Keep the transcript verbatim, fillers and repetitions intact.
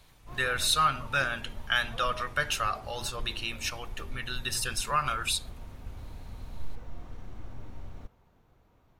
Their son Bernd and daughter Petra also became short to middle distance runners.